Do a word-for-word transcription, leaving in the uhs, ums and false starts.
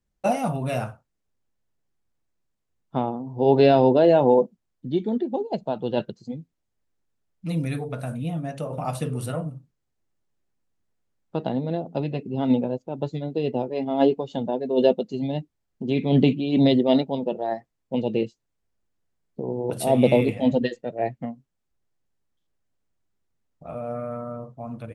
या हो गया? हाँ, हो गया होगा या हो। जी ट्वेंटी हो गया इस बार दो हजार पच्चीस में। नहीं, मेरे को पता नहीं है, मैं तो आपसे पूछ रहा हूँ। पता नहीं, मैंने अभी तक ध्यान नहीं करा इसका। बस मैंने तो ये था कि हाँ, ये क्वेश्चन था कि दो हजार पच्चीस में जी ट्वेंटी की मेजबानी कौन कर रहा है, कौन सा देश। तो अच्छा, आप बताओ ये कि है। कौन सा देश कर रहा है। हाँ। अ, कौन करे?